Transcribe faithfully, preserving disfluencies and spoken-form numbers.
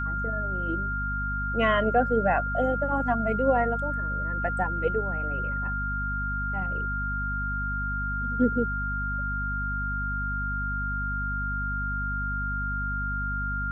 ใช่งานก็คือแบบเออก็ทำไปด้วยแล้วก็หางานประจำไปด้วยอะไรอย่างเงี้ยค่ะใช่